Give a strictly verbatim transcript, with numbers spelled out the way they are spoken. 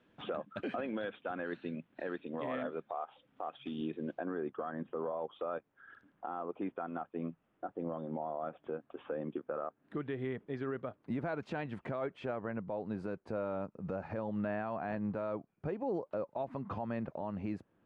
So I think Murph's done everything everything right yeah. over the past past few years and, and really grown into the role. So, uh, look, he's done nothing nothing wrong in my eyes to, to see him give that up. Good to hear. He's a ripper. You've had a change of coach. Uh, Brendan Bolton is at uh, the helm now, and uh, people uh, often comment on his